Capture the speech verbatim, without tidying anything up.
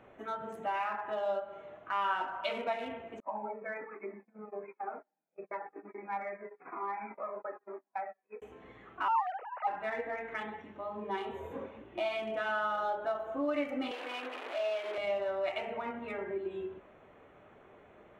And I'll just back of uh, everybody is always very within to help. It doesn't really matter the time or what the request is. Uh, very, very kind people, nice. And uh, the food is amazing, and uh, everyone here really